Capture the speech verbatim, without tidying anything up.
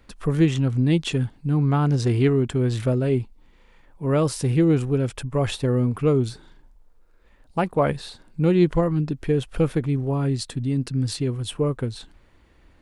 the provision of nature, no man is a hero to his valet, or else the heroes would have to brush their own clothes. Likewise, no department appears perfectly wise to the intimacy of its workers.